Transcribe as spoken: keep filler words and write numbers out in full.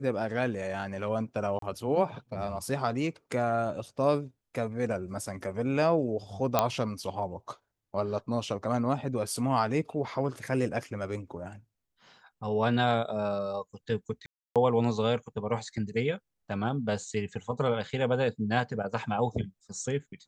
تبقى غالية يعني. لو انت لو هتروح كنصيحة ليك، آه، اختار كفيلل مثلا، كفيلا، وخد عشرة من صحابك ولا اتناشر كمان واحد وقسموها عليك، وحاول تخلي الأكل ما بينكم يعني. هو انا آه كنت كنت اول وانا صغير كنت بروح اسكندريه. تمام. بس في الفتره الاخيره بدات انها تبقى زحمه قوي في في الصيف،